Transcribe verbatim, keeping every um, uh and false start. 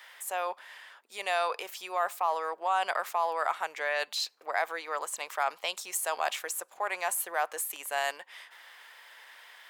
So, you know, if you are follower one or follower one hundred, wherever you are listening from, thank you so much for supporting us throughout this season.